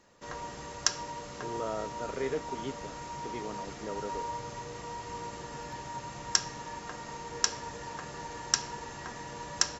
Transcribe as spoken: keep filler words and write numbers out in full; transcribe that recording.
La darrera collita, que diuen els llauradors.